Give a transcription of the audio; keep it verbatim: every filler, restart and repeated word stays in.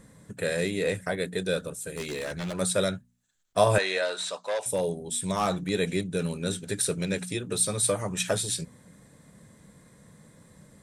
كهي اي حاجه كده ترفيهيه. يعني انا مثلا، اه هي ثقافه وصناعه كبيره جدا والناس بتكسب منها كتير، بس انا الصراحه مش حاسس